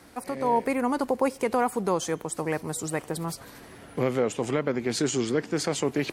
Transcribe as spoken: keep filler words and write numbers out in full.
Αυτό το ε... πύρινο μέτωπο που έχει και τώρα φουντώσει, όπως το βλέπουμε στους δέκτες μας. Βεβαίως, το βλέπετε και εσείς στους δέκτες σας ότι έχει